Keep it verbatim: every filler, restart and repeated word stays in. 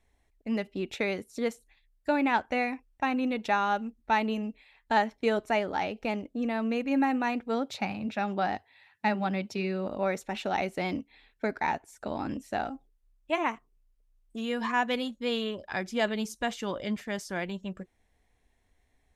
in the future is just going out there, finding a job, finding uh, fields I like. And, you know, maybe my mind will change on what I want to do or specialize in for grad school. And so, yeah. Do you have anything, or do you have any special interests or anything